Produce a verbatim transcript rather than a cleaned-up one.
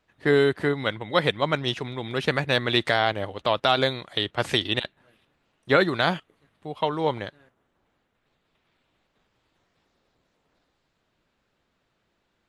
คือคือเหมือนผมก็เห็นว่ามันมีชุมนุมด้วยใช่ไหมในอเมริกาเนี่ยโหต่อต้านเรื่องไอ้ภาษีเนี่ยเยอะอยู่นะผู้เข้าร่วมเนี่ย